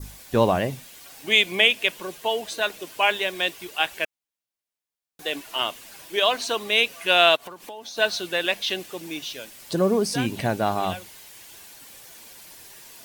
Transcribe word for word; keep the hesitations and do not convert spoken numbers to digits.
ပြောပါတယ် We make a proposal to Parliament to accept them up. We also make uh, proposals to the Election Commission. ကျွန်တော်တို့အစီရင်ခံစာဟာ